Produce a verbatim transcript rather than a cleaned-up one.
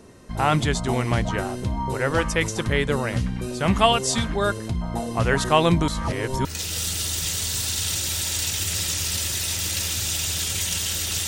I'm just doing my job. Whatever it takes to pay the rent. Some call it suit work, others call them boots.